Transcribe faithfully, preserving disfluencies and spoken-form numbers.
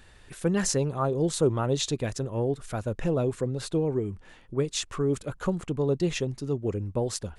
Finessing, I also managed to get an old feather pillow from the storeroom, which proved a comfortable addition to the wooden bolster.